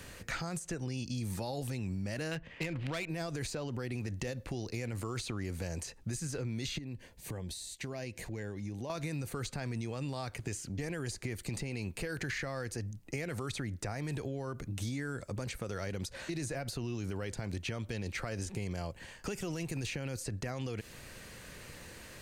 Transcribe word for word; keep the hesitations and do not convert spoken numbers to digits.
constantly evolving meta. And right now they're celebrating the Deadpool anniversary event. This is a mission from Strike where you log in the first time and you unlock this generous gift containing character shards, an anniversary diamond orb, gear, a bunch of other items. It is absolutely the right time to jump in and try this game out. Click the link in the show notes to download it.